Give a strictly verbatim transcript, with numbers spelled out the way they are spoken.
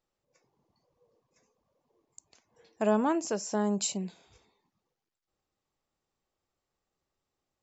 роман сасанчин